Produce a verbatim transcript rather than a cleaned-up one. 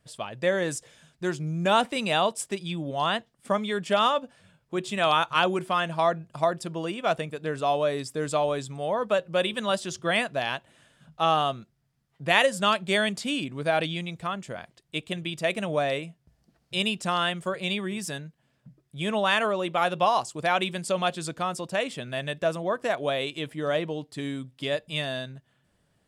satisfied. There is, there's nothing else that you want from your job, which, you know, I, I would find hard hard to believe. I think that there's always there's always more, but but even let's just grant that. Um, that is not guaranteed without a union contract. It can be taken away anytime for any reason unilaterally by the boss without even so much as a consultation. And it doesn't work that way if you're able to get in